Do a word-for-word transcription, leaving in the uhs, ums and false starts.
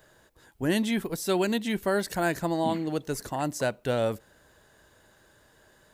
When did you, so when did you first kind of come along with this concept of